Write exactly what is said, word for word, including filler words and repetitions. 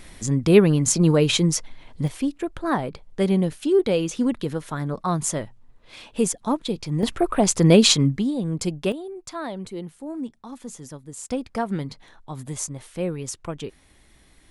and daring insinuations, Lafitte replied that in a few days he would give a final answer. His object in this procrastination being to gain time to inform the officers of the state government of this nefarious project.